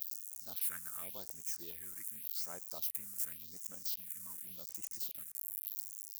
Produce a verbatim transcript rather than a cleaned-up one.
Nach seiner Arbeit mit Schwerhörigen schreibt Dustin seine Mitmenschen immer unabsichtlich an.